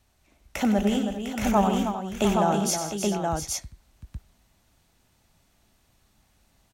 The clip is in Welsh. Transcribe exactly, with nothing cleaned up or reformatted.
Cymru, Cymru, aelod, aelod.